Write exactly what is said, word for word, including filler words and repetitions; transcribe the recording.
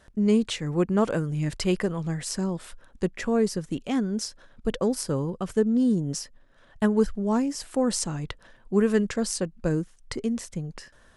Nature would not only have taken on herself the choice of the ends, but also of the means, and with wise foresight would have entrusted both to instinct.